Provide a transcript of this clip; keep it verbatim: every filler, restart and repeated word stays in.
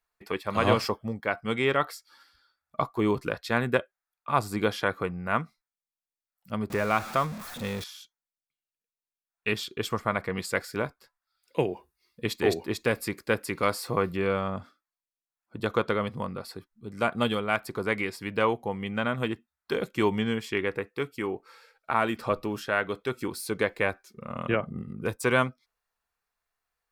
hogyha Aha. nagyon sok munkát mögé raksz, akkor jót lehet csinálni, de az az igazság, hogy nem, amit én láttam, és, és, és most már nekem is szexi lett. Ó. Oh. És, oh. és, és tetszik, tetszik az, hogy, hogy gyakorlatilag, amit mondasz, hogy, hogy lá, nagyon látszik az egész videókon, mindenen, hogy egy tök jó minőséget, egy tök jó állíthatóságot, tök jó szögeket, ja. egyszerűen